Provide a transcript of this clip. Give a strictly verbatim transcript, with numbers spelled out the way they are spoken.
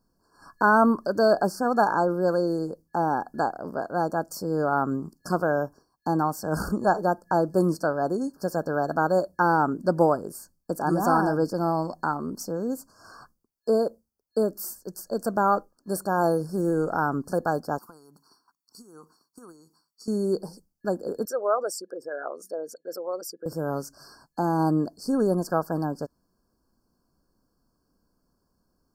Um, the a show that I really uh that, that I got to um cover and also got, got I binged already just after I read about it. Um, The Boys. It's Amazon yeah. original um series. It it's it's it's about this guy who um played by Jack Quaid, Hugh Huey. He like it's a world of superheroes. There's there's a world of superheroes, and Huey and his girlfriend are just